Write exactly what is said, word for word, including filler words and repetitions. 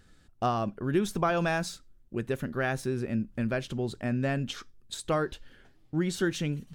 um, reduce the biomass with different grasses and, and vegetables, and then tr- start researching